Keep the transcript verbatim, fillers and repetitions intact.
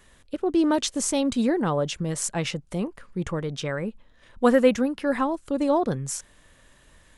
"It will be much the same to your knowledge, miss, I should think," retorted Jerry, "whether they drink your health or the old un's."